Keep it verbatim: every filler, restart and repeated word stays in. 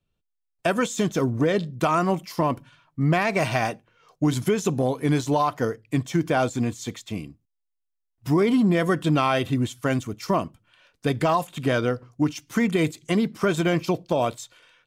ever since a red Donald Trump MAGA hat was visible in his locker in two thousand sixteen. Brady never denied he was friends with Trump. They golfed together, which predates any presidential thoughts